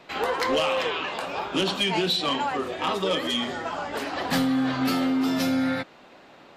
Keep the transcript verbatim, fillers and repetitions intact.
Wow. Let's do this song first. I love you.